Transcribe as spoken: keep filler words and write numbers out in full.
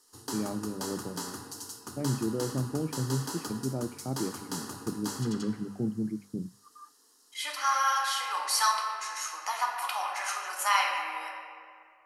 了解了，我懂了。那你觉得像公权和私权最大的差别是什么？或者是他们有没有什么共通之处呢？其实它是有相通之处，但是它不同之处就在于